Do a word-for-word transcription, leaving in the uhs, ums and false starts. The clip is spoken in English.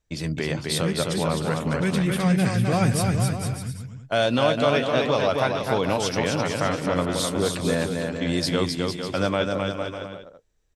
He's in beer, so that's why I would recommend. Where did you find that? Blind. Uh, no, I got it. Uh, well, I've had it before in Austria. I found it when I was working there a few years ago, and then I, then I